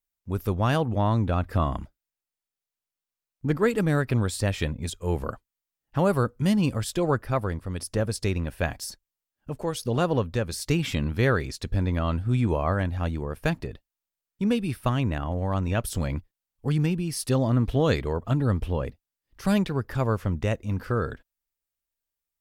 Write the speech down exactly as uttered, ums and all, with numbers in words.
with the wild wong dot com. The Great American Recession is over. However, many are still recovering from its devastating effects. Of course, the level of devastation varies depending on who you are and how you are affected. You may be fine now or on the upswing, or you may be still unemployed or underemployed, trying to recover from debt incurred.